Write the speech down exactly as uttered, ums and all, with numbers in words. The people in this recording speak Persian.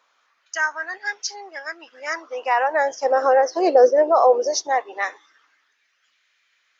جوانان همچنین به من میگویند نگرانند که مهارت‌های لازم را آموزش نبینند.